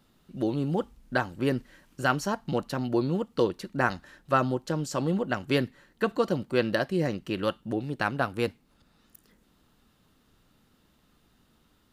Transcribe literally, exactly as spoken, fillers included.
bốn mươi mốt đảng viên, giám sát một trăm bốn mươi mốt tổ chức đảng và một trăm sáu mươi mốt đảng viên, cấp có thẩm quyền đã thi hành kỷ luật bốn mươi tám đảng viên.